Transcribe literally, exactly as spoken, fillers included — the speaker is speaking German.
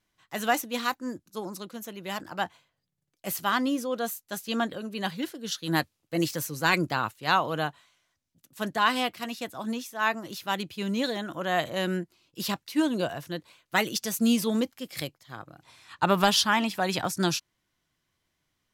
Also weißt du, wir hatten so unsere Künstler, die wir hatten, aber es war nie so, dass, dass jemand irgendwie nach Hilfe geschrien hat, wenn ich das so sagen darf, ja, oder von daher kann ich jetzt auch nicht sagen, ich war die Pionierin oder ähm, ich habe Türen geöffnet, weil ich das nie so mitgekriegt habe. Aber wahrscheinlich, weil ich aus einer